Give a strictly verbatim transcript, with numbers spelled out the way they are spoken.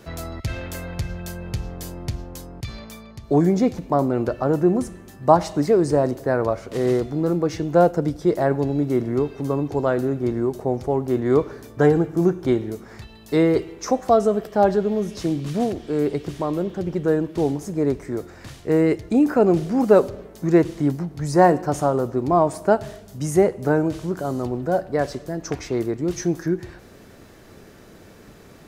Oyuncu ekipmanlarında aradığımız başlıca özellikler var. Bunların başında tabii ki ergonomi geliyor, kullanım kolaylığı geliyor, konfor geliyor, dayanıklılık geliyor. Çok fazla vakit harcadığımız için bu ekipmanların tabii ki dayanıklı olması gerekiyor. Inca'nın burada ürettiği, bu güzel tasarladığı mouse da bize dayanıklılık anlamında gerçekten çok şey veriyor. Çünkü